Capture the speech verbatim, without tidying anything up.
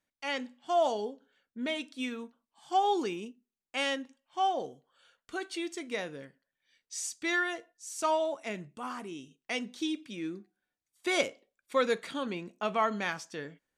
and whole make you holy and whole, put you together, spirit, soul, and body, and keep you fit for the coming of our Master.